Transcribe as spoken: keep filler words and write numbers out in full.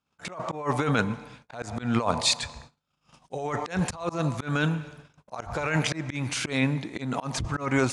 Ultra Power Women has been launched. Over ten thousand women are currently being trained in entrepreneurial